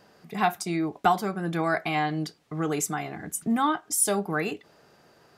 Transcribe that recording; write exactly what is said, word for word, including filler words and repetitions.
have to belt open the door and release my innards. Not so great.